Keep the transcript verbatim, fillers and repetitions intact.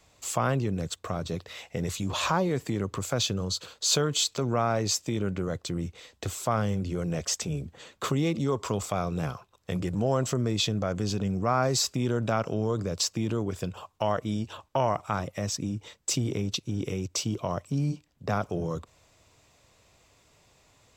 find your next project. And if you hire theater professionals, search the Rise Theater directory to find your next team. Create your profile now and get more information by visiting rise theater dot org. That's theater with an R E, R I S E, T H E A T R E dot org.